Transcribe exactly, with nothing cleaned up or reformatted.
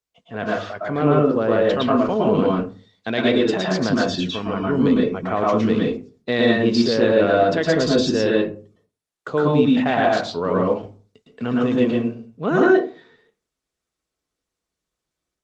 And I, I come out of the play, I turn my phone on, and I get a text message from my roommate, my college roommate. And he said, uh, text message said, Kobe passed, bro. And I'm thinking, what?